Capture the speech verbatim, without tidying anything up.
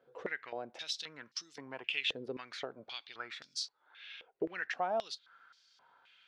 critical in testing and proving medications among certain populations. But when a trial is